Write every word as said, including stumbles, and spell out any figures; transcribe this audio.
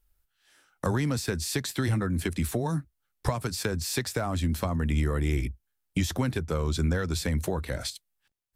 Arima said six thousand three hundred fifty-four. Prophet said six thousand five hundred eighty-eight. You squint at those and they're the same forecast.